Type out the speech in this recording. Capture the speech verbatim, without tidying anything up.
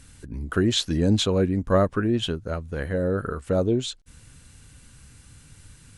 Increase the insulating properties of the hair or feathers.